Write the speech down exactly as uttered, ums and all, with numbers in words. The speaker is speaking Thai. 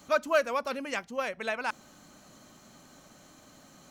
ก็ช่วยแต่ว่าตอนนี้ไม่อยากช่วยเป็นไรไหมล่ะ